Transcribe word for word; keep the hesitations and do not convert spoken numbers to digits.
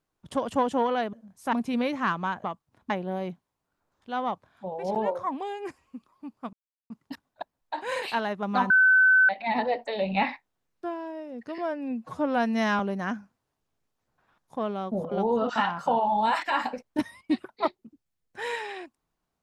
โชว์โชว์โชว์เลยบางทีไม่ถามอ่ะแบบไปเลยแล้วแบบไม่ใช่เรื่องของมึง อะไรประมาณแล้วไงถ้าเกิดเจออย่างเงี้ยใช่ก็มันคนละแนวเลยนะคนละโหคนละขั้วค่ะโคงว่า